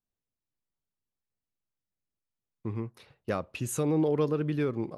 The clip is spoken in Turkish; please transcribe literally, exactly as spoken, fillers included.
Hı hı. Ya Pisa'nın oraları biliyorum.